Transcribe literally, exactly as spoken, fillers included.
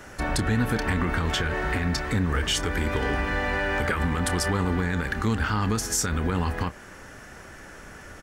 To benefit agriculture and enrich the people. The government was well aware that good harvests and a well-off population